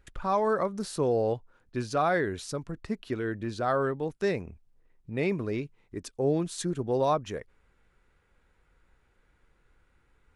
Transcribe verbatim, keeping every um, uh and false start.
power of the soul desires some particular desirable thing, namely its own suitable object.